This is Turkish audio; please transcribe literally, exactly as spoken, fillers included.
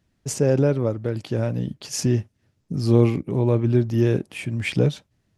S'ler var belki hani ikisi zor olabilir diye düşünmüşler.